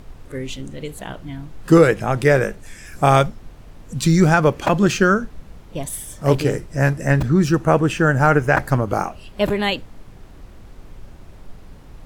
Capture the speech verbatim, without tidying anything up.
version that is out now. Good, I'll get it. Uh, do you have a publisher? Yes. Okay, and and who's your publisher, and how did that come about? Evernight